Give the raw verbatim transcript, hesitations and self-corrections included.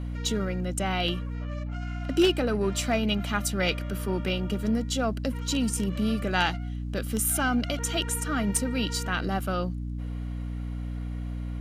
during the day. A bugler will train in Catterick before being given the job of duty bugler, but for some it takes time to reach that level.